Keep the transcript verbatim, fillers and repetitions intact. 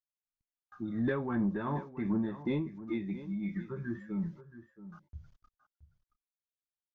Yella wanda tignatin ideg yegdel usu-nni.